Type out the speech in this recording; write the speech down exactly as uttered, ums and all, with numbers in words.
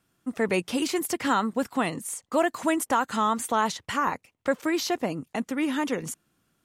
For vacations to come with Quince. Go to quince.com slash pack for free shipping and three hundred